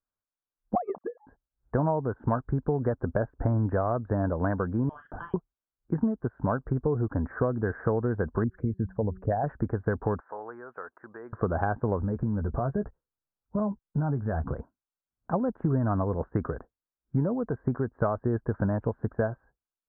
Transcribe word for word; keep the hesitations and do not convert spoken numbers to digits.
Why is this? Don't all the smart people get the best paying jobs and a Lamborghini? Isn't it the smart people who can shrug their shoulders at briefcases full of cash because their portfolios are too big for the hassle of making the deposit? Well, not exactly. I'll let you in on a little secret. You know what the secret sauce is to financial success?